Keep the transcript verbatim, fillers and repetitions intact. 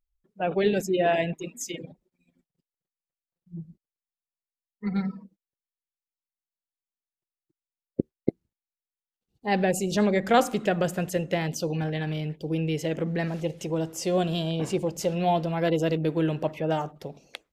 Da quello sì è intensivo. Mhm. Eh beh sì, diciamo che CrossFit è abbastanza intenso come allenamento, quindi se hai problemi di articolazioni, sì, forse il nuoto magari sarebbe quello un po' più adatto.